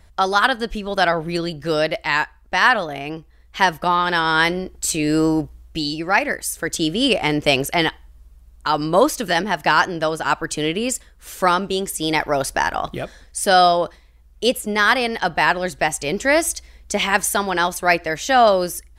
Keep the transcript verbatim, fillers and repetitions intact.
A lot of the people that are really good at battling have gone on to be writers for T V and things. And uh, most of them have gotten those opportunities from being seen at Roast Battle. Yep. So it's not in a battler's best interest to have someone else write their shows